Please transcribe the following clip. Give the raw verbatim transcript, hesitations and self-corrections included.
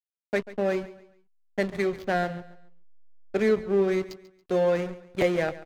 Coed, Penrhiwllan, Riwrfrwyd, Doi, Ieuaf.